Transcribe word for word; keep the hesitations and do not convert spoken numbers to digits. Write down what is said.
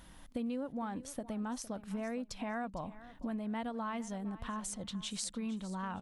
They knew at once that they must look very terrible when they met Eliza in the passage and she screamed aloud.